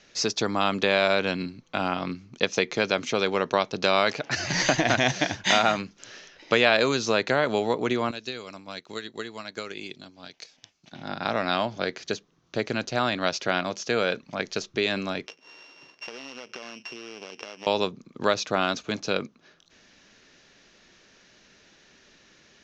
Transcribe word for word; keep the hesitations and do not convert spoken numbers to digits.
sister, mom, dad, and um, if they could, I'm sure they would have brought the dog. um, but yeah, it was like, all right, well, what, what do you want to do? And I'm like, where do, where do you want to go to eat? And I'm like, uh, I don't know, like just pick an Italian restaurant. Let's do it. Like just being like, so we ended up going to like all the restaurants, went to